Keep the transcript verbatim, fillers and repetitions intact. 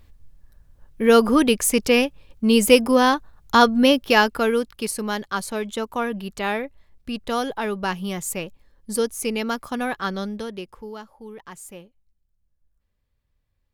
ৰঘু দীক্ষিতে নিজে গোৱা অব মে ক্যা কৰুত কিছুমান আশ্চৰ্যকৰ গীটাৰ, পিতল আৰু বাঁহী আছে য'ত চিনেমাখনৰ আনন্দ দেখুওৱা সুৰ আছে।